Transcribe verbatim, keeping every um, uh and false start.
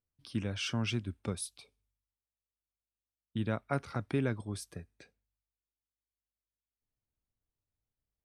qu'il a changé de poste. Il a attrapé la grosse tête.